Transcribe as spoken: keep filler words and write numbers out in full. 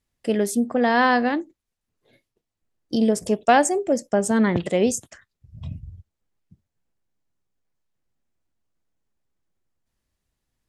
que los cinco la hagan y los que pasen, pues pasan a entrevista.